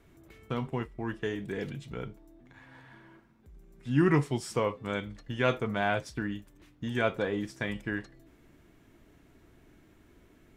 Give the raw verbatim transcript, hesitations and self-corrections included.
seven point four K damage, man. Beautiful stuff, man. He got the mastery. He got the ace tanker.